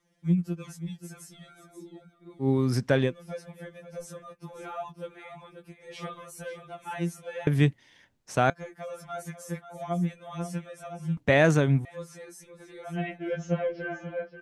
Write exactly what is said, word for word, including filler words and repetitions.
Os italianos fazem uma fermentação natural também, mano, que deixa a massa ainda mais leve, saca? Aquelas massas que você come, nossa, mas elas não pesam em você assim, tá ligado?